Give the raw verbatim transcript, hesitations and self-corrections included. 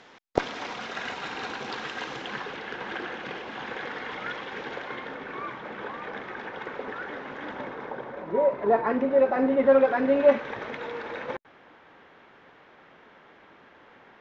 Lihat anjingnya, lihat anjingnya, lihat anjingnya.